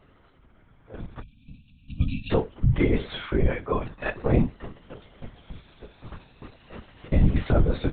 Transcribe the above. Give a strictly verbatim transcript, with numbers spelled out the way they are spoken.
So these three are going that way, and these others are